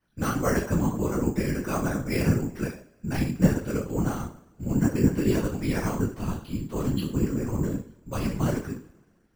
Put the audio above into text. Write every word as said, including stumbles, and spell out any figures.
நான் வழக்கமாக போகிற ரூட்டை எடுக்காம வேற ரூட்டில் நைட் நேரத்தில் போனால் முன்ன பின்ன தெரியாதவங்க யாராவது தாக்கி தொலைஞ்சு போயிடுவேணும்னு பயமாக இருக்கு.